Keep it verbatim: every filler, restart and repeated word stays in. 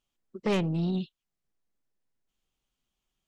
Vení.